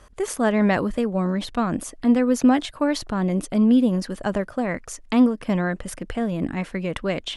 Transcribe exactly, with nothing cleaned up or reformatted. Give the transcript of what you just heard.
This letter met with a warm response, and there was much correspondence and meetings with other clerics, Anglican or Episcopalian, I forget which.